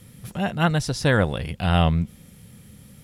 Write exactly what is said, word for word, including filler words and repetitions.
Not necessarily. Um,